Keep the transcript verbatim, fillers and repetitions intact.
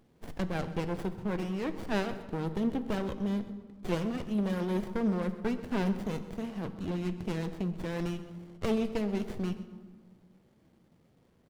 about better supporting your child growth and development, join my email list for more free content to help you on your parenting journey, and you can reach me